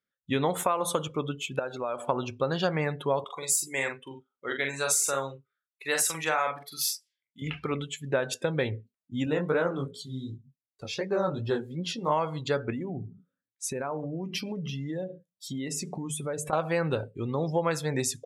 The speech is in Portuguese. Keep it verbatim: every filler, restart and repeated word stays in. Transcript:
E eu não falo só de produtividade lá, eu falo de planejamento, autoconhecimento, organização, criação de hábitos e produtividade também. E lembrando que está chegando, dia vinte e nove de abril, será o último dia que esse curso vai estar à venda. Eu não vou mais vender esse